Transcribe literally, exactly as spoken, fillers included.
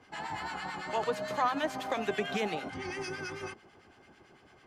What was promised from the beginning